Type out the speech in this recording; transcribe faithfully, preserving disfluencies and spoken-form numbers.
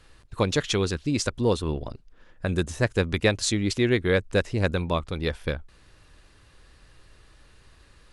The conjecture was at least a plausible one, and the detective began to seriously regret that he had embarked on the affair.